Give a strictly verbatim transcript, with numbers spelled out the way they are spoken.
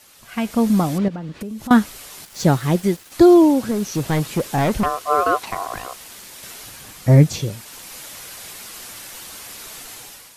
hai câu mẫu là bằng tiếng Hoa。小孩子都很喜欢去儿童，而且